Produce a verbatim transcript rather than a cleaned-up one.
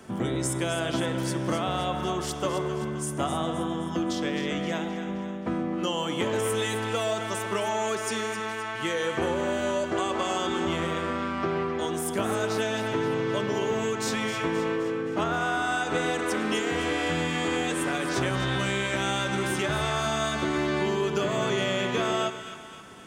Выскажет всю правду, что стал лучше я. Но если кто-то спросит его обо мне, он скажет, он лучший, поверьте мне. Зачем мы о друзьях?